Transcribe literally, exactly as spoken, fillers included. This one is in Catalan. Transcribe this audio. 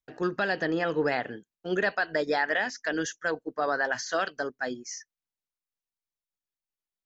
La culpa la tenia el govern, un grapat de lladres que no es preocupava de la sort del país.